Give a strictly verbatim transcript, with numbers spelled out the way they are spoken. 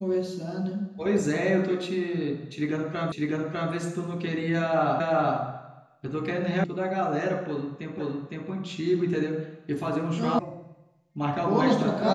Conversar, né? Pois é, eu tô te, te ligando pra, te ligando pra ver se tu não queria. Eu tô querendo reunir toda a galera, pô, do tempo, do tempo antigo, entendeu? E fazer um churrasco, marcar algum Vamos, restaurante.